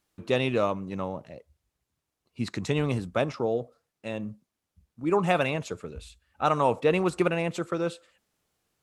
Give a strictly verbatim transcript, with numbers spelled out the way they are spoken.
Denny, um, you know, he's continuing his bench role, and we don't have an answer for this. I don't know if Denny was given an answer for this.